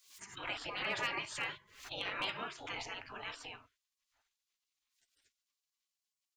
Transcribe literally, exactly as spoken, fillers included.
Originarios de Niza y amigos desde el colegio.